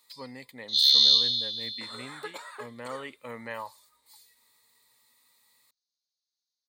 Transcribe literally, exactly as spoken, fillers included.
For nicknames for Melinda may be Mindy or Melly or Mel.